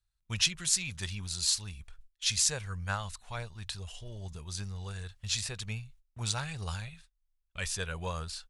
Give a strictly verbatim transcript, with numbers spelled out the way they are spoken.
When she perceived that he was asleep, she set her mouth quietly to the hole that was in the lid, and she said to me, "Was I alive?" I said I was.